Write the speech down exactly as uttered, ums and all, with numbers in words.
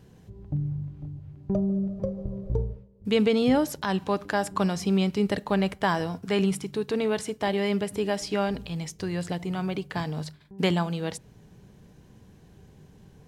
Bienvenidos al podcast Conocimiento Interconectado del Instituto Universitario de Investigación en Estudios Latinoamericanos de la Universidad.